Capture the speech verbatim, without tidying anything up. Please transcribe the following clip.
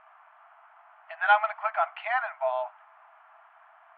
And then I'm going to click on Cannonball.